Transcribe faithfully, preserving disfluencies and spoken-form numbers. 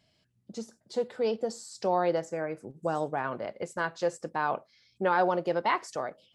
just to create this story that's very well-rounded. It's not just about, you know, I want to give a backstory.